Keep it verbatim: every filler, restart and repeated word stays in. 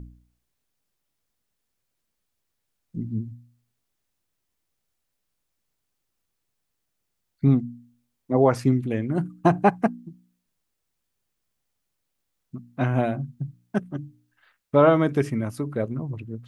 Ujú. Mm. Agua simple, ¿no? Ajá. Probablemente sin azúcar, ¿no? Porque